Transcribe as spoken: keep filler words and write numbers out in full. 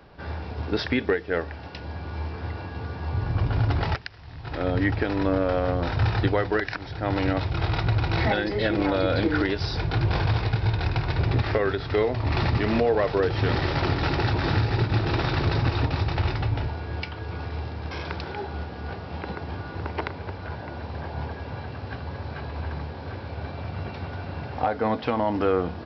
the speed brake here. Uh, you can uh, the vibrations coming up and, and uh, increase. The further this go, you more vibration. I'm gonna turn on the